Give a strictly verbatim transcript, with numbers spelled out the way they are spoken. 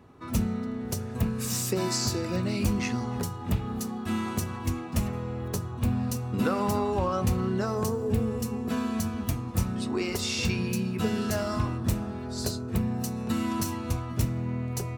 Face of an angel. No one knows where she belongs.